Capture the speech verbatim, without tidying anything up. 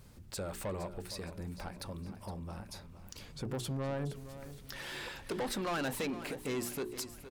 uh, follow-up obviously had an impact on on that. So bottom line? The bottom line, I think, is that